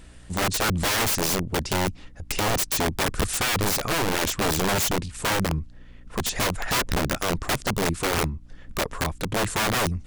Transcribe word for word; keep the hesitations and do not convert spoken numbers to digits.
Vice versa, what he appeals to, but preferred his own last resolution before them, which have happened unprofitably for him, but profitably for me.